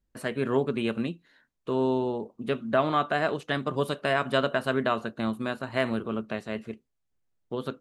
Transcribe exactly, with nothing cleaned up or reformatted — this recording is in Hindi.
एस आई पी रोक दी अपनी, तो जब डाउन आता है उस टाइम पर हो सकता है आप ज़्यादा पैसा भी डाल सकते हैं उसमें, ऐसा है मेरे को लगता है शायद, फिर हो सकता